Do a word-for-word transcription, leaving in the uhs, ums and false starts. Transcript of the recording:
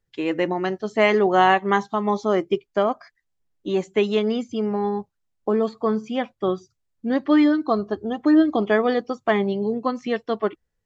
que de momento sea el lugar más famoso de TikTok y esté llenísimo, o los conciertos. No he podido encontrar, no he podido encontrar boletos para ningún concierto porque